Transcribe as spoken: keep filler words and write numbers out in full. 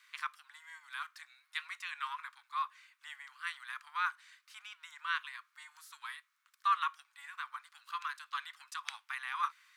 ครับผมรีวิวอยู่แล้วถึงยังไม่เจอน้องเนี่ยผมก็รีวิวให้อยู่แล้วเพราะว่าที่นี่ดีมากเลยครับวิวสวยต้อนรับผมดีตั้งแต่วันที่ผมเข้ามาจนตอนนี้ผมจะออกไปแล้วอ่ะ